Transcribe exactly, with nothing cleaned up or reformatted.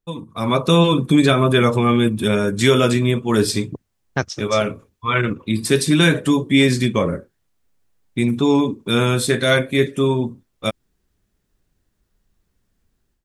আমার তো, তুমি জানো যেরকম আমি জিওলজি নিয়ে পড়েছি। আচ্ছা আচ্ছা। এবার আমার ইচ্ছে ছিল একটু পিএইচডি করার, কিন্তু আহ, সেটা আর কি একটু